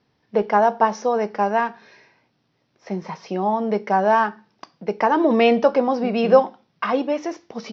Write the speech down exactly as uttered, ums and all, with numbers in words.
de cada paso, de cada sensación, de cada, de cada momento que hemos vivido. Uh-huh. Hay veces positivas